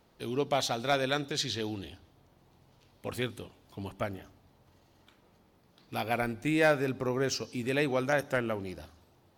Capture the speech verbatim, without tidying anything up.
Europa saldrá adelante si se une. Por cierto, como España. La garantía del progreso y de la igualdad está en la unidad.